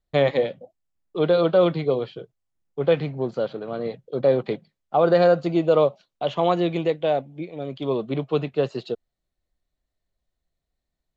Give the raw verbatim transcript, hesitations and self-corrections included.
হ্যাঁ হ্যাঁ, ওটা ওটাও ঠিক অবশ্য। ওটা ঠিক বলছো আসলে, মানে ওটাও ঠিক। আবার দেখা যাচ্ছে কি ধরো, আর সমাজেও কিন্তু একটা বি- মানে কি বলবো বিরূপ প্রতিক্রিয়া সৃষ্টি